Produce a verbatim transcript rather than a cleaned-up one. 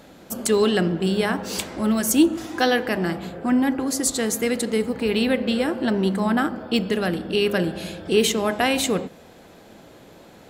जो लंबी आ उन्होंने असी कलर करना है। हुण इन्हां टू सिस्टर्स दे विच देखो किहड़ी वड्डी आ, लंबी कौन आ, इधर वाली ए वाली, ए शॉर्ट आ, ए शॉर्ट